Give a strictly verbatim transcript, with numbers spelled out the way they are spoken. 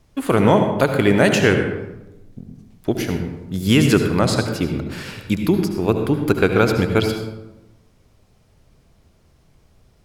цифры, но так или иначе, в общем, ездят у нас активно. И тут, вот тут-то как раз, мне кажется,